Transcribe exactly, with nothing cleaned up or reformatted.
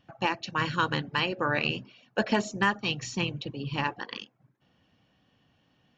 back to my home in Mayberry because nothing seemed to be happening.